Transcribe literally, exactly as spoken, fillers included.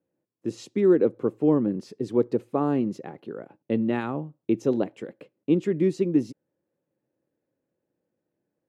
The spirit of performance is what defines Acura, and now it's electric. Introducing the Z-